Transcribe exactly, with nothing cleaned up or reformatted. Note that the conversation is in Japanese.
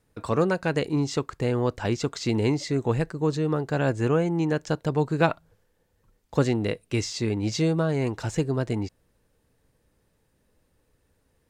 コロナ禍で飲食店を退職し年収ごひゃくごじゅうまんからゼロえんになっちゃった僕が個人で月収にじゅうまんえん稼ぐまでに